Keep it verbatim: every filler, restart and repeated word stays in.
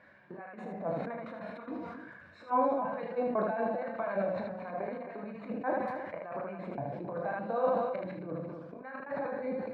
La desestación y estación son aspectos importantes para nuestra estrategia turística en la provincia y, por tanto, el futuro. Una de las características